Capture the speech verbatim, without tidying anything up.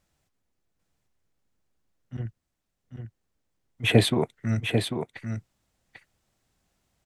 مم. مم. مش هيسوق. مم. مش هيسوق. مم.